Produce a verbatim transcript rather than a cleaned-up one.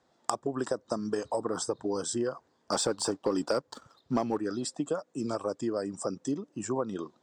Ha publicat també obres de poesia, assaig d'actualitat, memorialística i narrativa infantil i juvenil.